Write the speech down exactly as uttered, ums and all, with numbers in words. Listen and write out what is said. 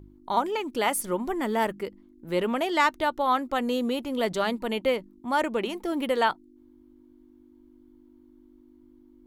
Online class ரொம்ப நல்லா இருக்கு. வெறுமனே லேப்டாப்ப ஆன் பண்ணி மீட்டிங்ல ஜாயின் பண்ணிட்டு மறுபடியும் தூங்கிடலாம்.